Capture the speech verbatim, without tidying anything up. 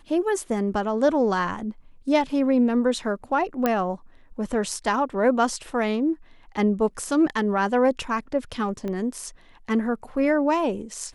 He was then but a little lad, yet he remembers her quite well, with her stout, robust frame, and buxom and rather attractive countenance, and her queer ways.